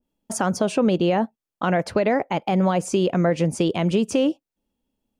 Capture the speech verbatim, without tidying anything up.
us on social media, on our Twitter at N Y C Emergency M G T,